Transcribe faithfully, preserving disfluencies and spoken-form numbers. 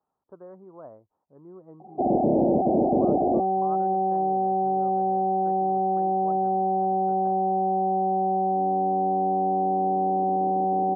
So there he lay, a new N D, one of the most modern of Dianas hung over him, stricken with great wonderment at his perfection.